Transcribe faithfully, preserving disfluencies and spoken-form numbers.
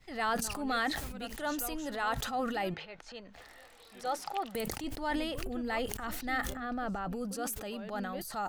राजकुमार विक्रम सिंह राठौरलाई भेट्छिन्, जसको व्यक्तित्वले उनलाई आफ्ना आमा बाबु जस्तै बनाउँछ।